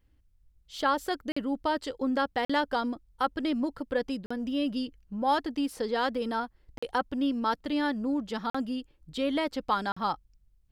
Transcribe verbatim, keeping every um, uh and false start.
शासक दे रूपा च उं'दा पैह्‌ला कम्म अपने मुक्ख प्रतिद्वंद्वियें गी मौत दी स'जा देना ते अपनी मात्तरेआं नूरजहाँ गी जेलै च पाना हा।